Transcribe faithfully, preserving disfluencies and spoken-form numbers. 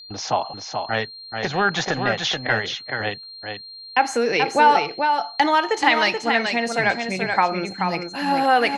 to solve, to solve, right? Right. Because we're just a niche, just a niche area, right? Right. Absolutely. Absolutely. Well, well, and a lot of the time, like when I'm trying to sort out community problems, I'm like, oh, like